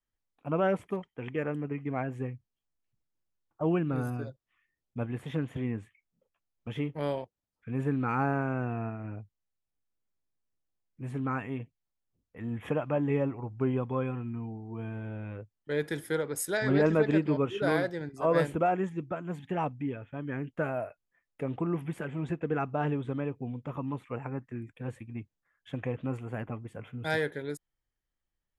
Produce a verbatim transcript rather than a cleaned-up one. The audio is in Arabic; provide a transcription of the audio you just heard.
انا بقى يا اسطى تشجيع ريال مدريد جه معايا ازاي؟ اول ما ازاي؟ ما بلاي ستيشن تلاتة نزل، ماشي، اه. فنزل معاه، نزل معاه ايه، الفرق بقى اللي هي الاوروبيه، بايرن و... بقيت الفرق، بس لا، بقيت وريال الفرق كانت مدريد موجودة وبرشلونه. عادي من اه بس زمان. بقى نزلت بقى الناس بتلعب بيها، فاهم يعني انت؟ كان كله في بيس ألفين وستة بيلعب بقى اهلي وزمالك ومنتخب مصر والحاجات الكلاسيك دي، عشان كانت نازله ساعتها في بيس ألفين وستة. ايوه كان لسه.